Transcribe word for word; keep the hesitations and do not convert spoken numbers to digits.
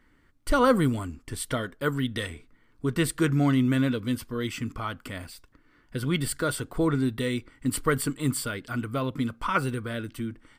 Tell everyone to start every day with this Good Morning Minute of Inspiration podcast, as we discuss a quote of the day and spread some insight on developing a positive attitude